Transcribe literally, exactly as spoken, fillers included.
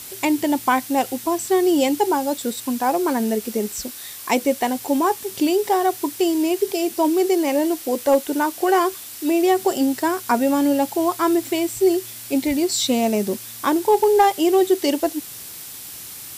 And తన partner ఉపాసనని ఎంత బాగా చూసుకుంటారో మనందరికీ తెలుసు. అయితే తన కుమార్తె క్లీంకార పుట్టి నేటికి తొమ్మిది నెలలు పూర్తవుతున్నా కూడా మీడియాకు ఇంకా అభిమానులకు ఆమె ఫేస్ని ఇంట్రడ్యూస్ చేయలేదు. అనుకోకుండా ఈరోజు తిరుపతి